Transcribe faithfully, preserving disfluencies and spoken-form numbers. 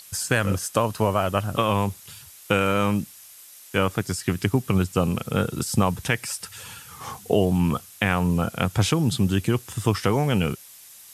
sämsta av två världar här. Ja. Uh, jag har faktiskt skrivit ihop en liten uh, snabb text om en person som dyker upp för första gången nu